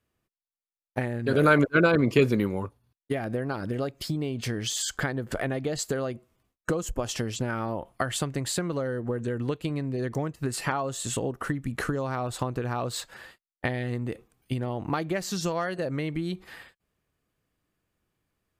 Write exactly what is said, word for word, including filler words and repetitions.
And yeah, they're not even, they're not even kids anymore. Yeah, they're not. They're like teenagers, kind of. And I guess they're like Ghostbusters now, or something similar, where they're looking and they're going to this house, this old creepy Creel house, haunted house. And, you know, my guesses are that maybe